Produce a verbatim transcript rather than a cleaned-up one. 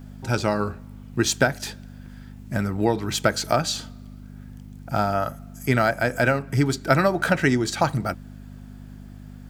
has our respect, and the world respects us. Uh, you know, I, I don't. He was. I don't know what country he was talking about.